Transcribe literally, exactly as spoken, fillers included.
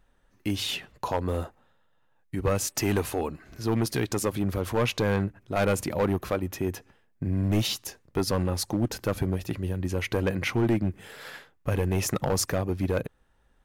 Ich komme übers Telefon. So müsst ihr euch das auf jeden Fall vorstellen. Leider ist die Audioqualität nicht besonders gut. Dafür möchte ich mich an dieser Stelle entschuldigen. Bei der nächsten Ausgabe wieder